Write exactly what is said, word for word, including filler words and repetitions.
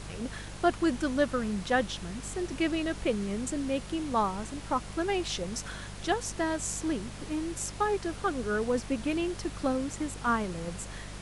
but with delivering judgments and giving opinions and making laws and proclamations, just as sleep, in spite of hunger, was beginning to close his eyelids,